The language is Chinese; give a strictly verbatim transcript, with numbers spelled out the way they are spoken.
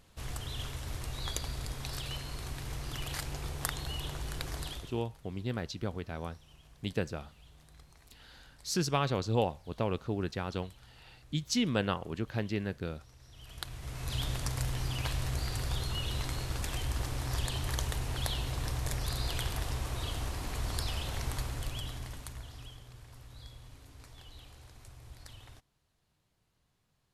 说我明天买机票回台湾，你等着啊。四十八小时后啊，我到了客户的家中，一进门啊，我就看见那个